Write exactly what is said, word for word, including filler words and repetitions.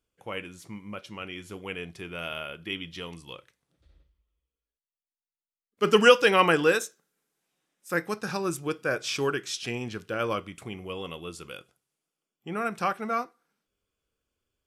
quite as much money as it went into the Davy Jones look. But the real thing on my list, it's like, what the hell is with that short exchange of dialogue between Will and Elizabeth? You know what I'm talking about?